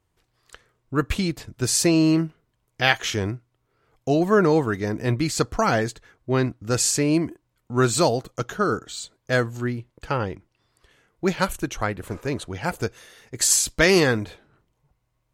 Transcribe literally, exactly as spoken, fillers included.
repeat the same action over and over again and be surprised when the same result occurs every time. We have to try different things. We have to expand